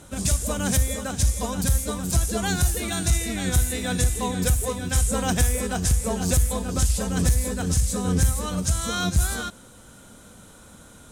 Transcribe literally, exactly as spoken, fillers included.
Gafara heyda, onca non fajara ali ali ali ali onca on nazara heyda, onca on bashara heyda, sana al gama.